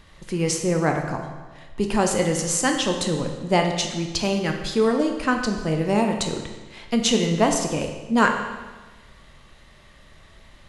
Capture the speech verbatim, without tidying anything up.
Philosophy is theoretical, because it is essential to it that it should retain a purely contemplative attitude, and should investigate, not